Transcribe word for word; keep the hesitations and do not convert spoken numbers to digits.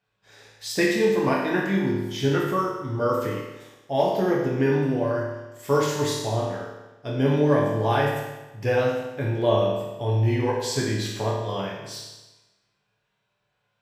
Stay tuned for my interview with Jennifer Murphy, author of the memoir First Responder, a memoir of life, death, and love on New York City's front lines.